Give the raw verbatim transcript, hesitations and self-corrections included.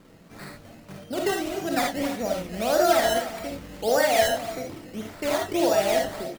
No domingo, nas regiões noroeste, oeste e centro-oeste,